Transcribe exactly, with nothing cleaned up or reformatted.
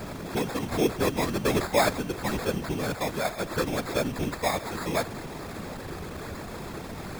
with some fulfilled one of the biggest flags of the twenty seventeen N F L Draft. I turned like seventeen spots to select